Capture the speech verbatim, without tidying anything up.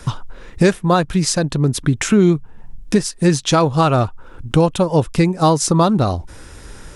If my presentiments be true, this is Jauhara, daughter of King Al Samandal.